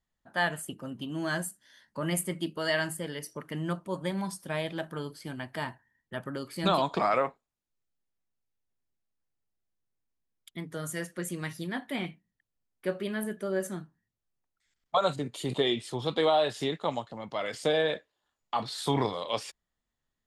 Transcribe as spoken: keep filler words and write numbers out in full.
matar si continúas con este tipo de aranceles porque no podemos traer la producción acá. La producción No, tiene... claro. Entonces, pues imagínate, ¿qué opinas de todo eso? Bueno, si, si te, justo te iba a decir como que me parece absurdo. O